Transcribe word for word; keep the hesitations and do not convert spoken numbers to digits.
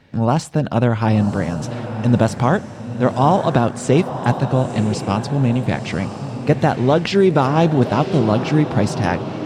less than other high-end brands. And the best part? They're all about safe, ethical, and responsible manufacturing. Get that luxury vibe without the luxury price tag.